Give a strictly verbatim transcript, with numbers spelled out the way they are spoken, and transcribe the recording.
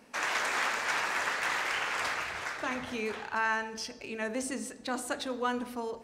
Thank you. And, you know, this is just such a wonderful